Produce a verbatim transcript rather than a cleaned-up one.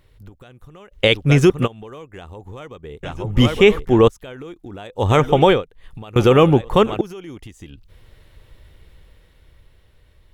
দোকানখনৰ এক নিযুত নম্বৰৰ গ্ৰাহক হোৱাৰ বাবে বিশেষ পুৰস্কাৰ লৈ ওলাই অহাৰ সময়ত মানুহজনৰ মুখখন উজলি উঠিছিল।